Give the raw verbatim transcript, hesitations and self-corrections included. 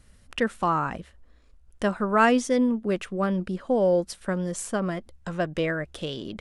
Chapter five. The horizon which one beholds from the summit of a barricade.